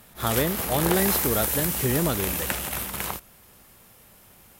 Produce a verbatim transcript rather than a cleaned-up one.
हांवेन ऑनलायन स्टोरांतल्यान खिळे मागयल्ले.